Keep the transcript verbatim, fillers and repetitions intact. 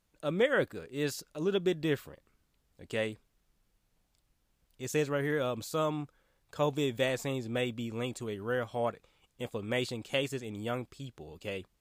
America is a little bit different. Okay. It says right here, um, some COVID vaccines may be linked to a rare heart inflammation cases in young people. Okay.